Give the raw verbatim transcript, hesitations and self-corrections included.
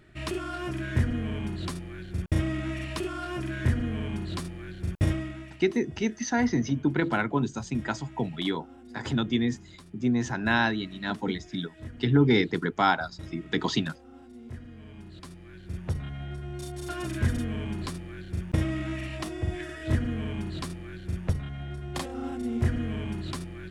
¿Qué te, ¿Qué te sabes en sí tú preparar cuando estás en casos como yo? O sea, que no tienes, no tienes a nadie ni nada por el estilo. ¿Qué es lo que te preparas? Así, ¿te cocinas?